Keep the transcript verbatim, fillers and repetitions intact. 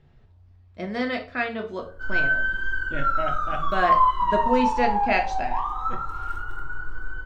And then it kind of looked planted. But the police didn't catch that.